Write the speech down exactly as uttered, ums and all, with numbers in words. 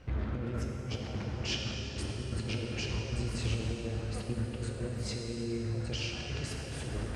Powiedzmy, że trzeba przychodzić, żeby wspólnie to słuchać i chociaż w jakiś sposób